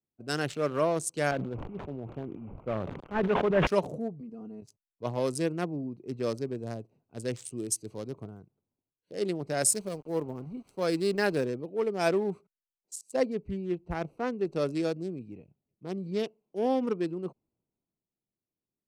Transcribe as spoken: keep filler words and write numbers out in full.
بدنش را راست کرد و سیخ و محکم ایستاد. قدر خودش را خوب می‌دانست و حاضر نبود اجازه بدهد ازش سوء استفاده کنند. خیلی متاسفم قربان، هیچ فایده‌ای نداره. به قول معروف سگ پیر ترفند تازه یاد نمیگیره. من یه عمر بدون